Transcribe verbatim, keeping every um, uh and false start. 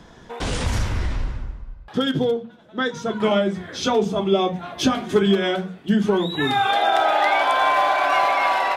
People, make some noise, show some love, chant for the air, youth vocal.